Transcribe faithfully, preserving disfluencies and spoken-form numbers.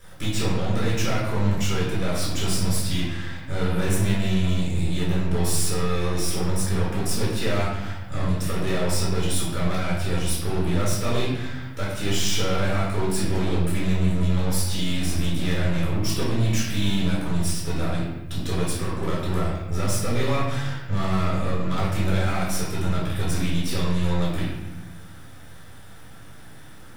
Peťom Ondrejčákom, čo je teda v súčasnosti väznený jeden boss slovenského podsvetia. Oni tvrdia o sebe, že sú kamaráti a že spolu vyrastali. Taktiež Rehákovci boli obvinení v minulosti z vydierania účtovníčky, nakoniec teda aj túto vec prokuratúra zastavila. A Martin Rehák sa teda napríklad zviditeľnil napríklad